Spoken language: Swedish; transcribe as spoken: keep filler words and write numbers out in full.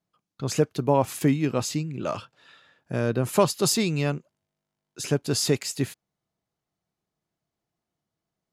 De släppte bara fyra singlar. Den första singeln släpptes sextiofem